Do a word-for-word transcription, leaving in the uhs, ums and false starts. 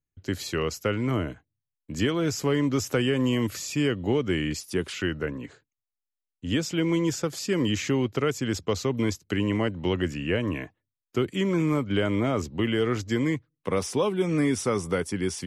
и все остальное, делая своим достоянием все годы, истекшие до них. Если мы не совсем еще утратили способность принимать благодеяния, то именно для нас были рождены прославленные создатели света.